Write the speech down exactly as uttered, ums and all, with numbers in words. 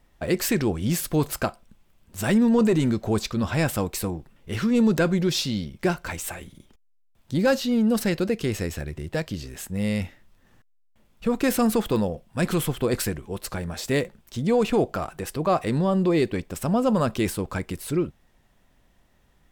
Excel を e スポーツ化、財務モデリング構築の速さを競う エフエムダブリューシー が開催。ギガジーンのサイトで掲載されていた記事ですね。表計算ソフトの Microsoft Excel を使いまして、企業評価ですとか エムアンドエー といった様々なケースを解決する